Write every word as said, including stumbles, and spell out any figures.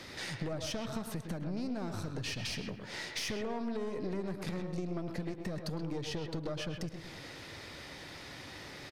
להשחף את הנינה החדשה שלו. שלום ללנה קרנדלין, מנכ"לית תיאטרון גשר, תודה שאת